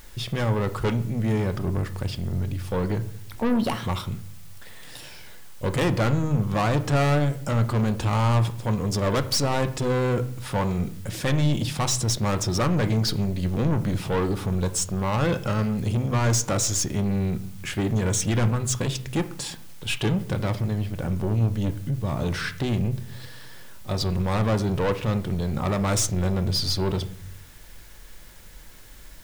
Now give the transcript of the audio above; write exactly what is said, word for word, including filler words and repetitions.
Nicht mehr, aber da könnten wir ja drüber sprechen, wenn wir die Folge oh, ja. machen. Okay, dann weiter äh, Kommentar von unserer Webseite von Fanny. Ich fasse das mal zusammen, da ging es um die Wohnmobilfolge vom letzten Mal. Ähm, Hinweis, dass es in Schweden ja das Jedermannsrecht gibt. Das stimmt, da darf man nämlich mit einem Wohnmobil überall stehen. Also normalerweise in Deutschland und in den allermeisten Ländern ist es so, dass